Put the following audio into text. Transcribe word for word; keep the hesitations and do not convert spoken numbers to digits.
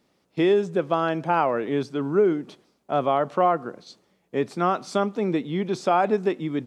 His divine power is the root of our progress. It's not something that you decided that you would